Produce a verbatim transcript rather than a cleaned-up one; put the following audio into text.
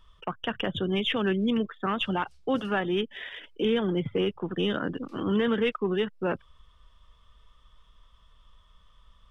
par Carcassonne, sur le Limousin, sur la Haute-Vallée, et on essaie de couvrir, on aimerait couvrir peu à peu.